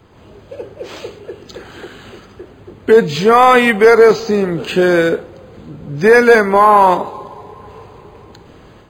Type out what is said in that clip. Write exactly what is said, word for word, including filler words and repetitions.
به جایی برسیم که دل ما